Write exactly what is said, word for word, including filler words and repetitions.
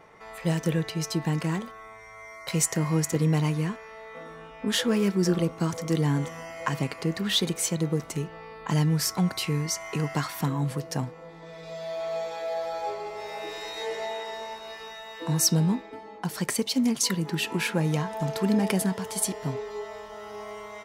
Fleur de lotus du Bengale, cristaux roses de l'Himalaya, Ushuaïa vous ouvre les portes de l'Inde avec de douces élixirs de beauté à la mousse onctueuse et au parfum envoûtant. En ce moment, offre exceptionnelle sur les douches Ushuaïa dans tous les magasins participants.